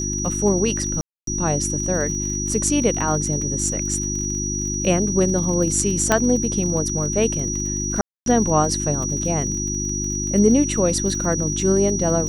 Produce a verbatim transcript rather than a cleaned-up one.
of four weeks, Pope Pius the Third succeeded Alexander the Sixth. And when the Holy See suddenly became once more vacant, Cardinal d'Amboise failed again, and the new choice was Cardinal Julien de la